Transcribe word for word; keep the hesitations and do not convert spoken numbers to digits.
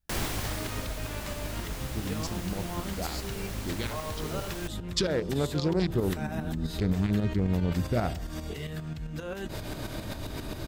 C'è un atteggiamento che non è neanche una novità.